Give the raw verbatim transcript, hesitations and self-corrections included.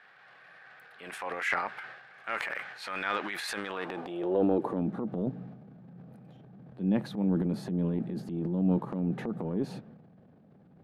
in Photoshop. Okay, so now that we've simulated the Lomochrome purple, the next one we're going to simulate is the Lomochrome turquoise.